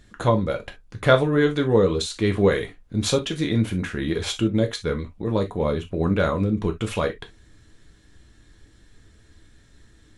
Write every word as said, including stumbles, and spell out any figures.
Combat. The cavalry of the royalists gave way, and such of the infantry as stood next them were likewise borne down and put to flight.